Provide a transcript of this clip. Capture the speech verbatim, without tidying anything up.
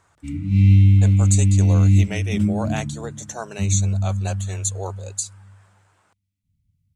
In particular, he made a more accurate determination of Neptune's orbit.